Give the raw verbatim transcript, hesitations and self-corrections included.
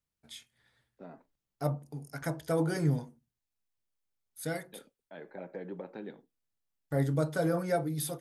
Tá. A, a capital ganhou, certo? É. Aí o cara perde o batalhão. Perde o batalhão e, a, e só